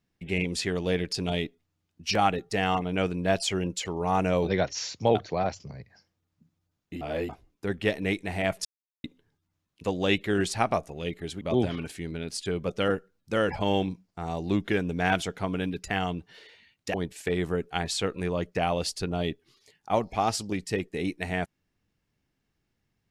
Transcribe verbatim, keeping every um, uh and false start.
games here later tonight. Jot it down. I know the Nets are in Toronto. They got smoked last night. Yeah, they're getting eight and a half. The Lakers. How about the Lakers? We got Oof. them in a few minutes too. But they're they're at home. Uh, Luka and the Mavs are coming into town. Point favorite. I certainly like Dallas tonight. I would possibly take the eight and a half.